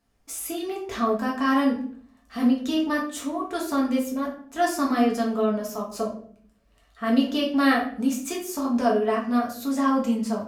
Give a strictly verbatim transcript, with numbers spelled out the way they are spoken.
सीमित ठाउँका कारण हामी केकमा छोटो सन्देश मात्र समायोजन गर्न सक्छौँ। हामी केकमा निश्चित शब्दहरू राख्न सुझाव दिन्छौँ।